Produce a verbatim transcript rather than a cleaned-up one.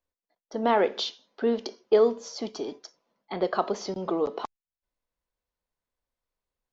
The marriage proved ill-suited and the couple soon grew apart.